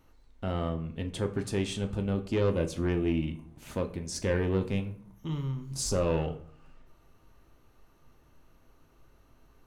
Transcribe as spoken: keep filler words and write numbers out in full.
um, interpretation of Pinocchio that's really fucking scary looking. Mm. So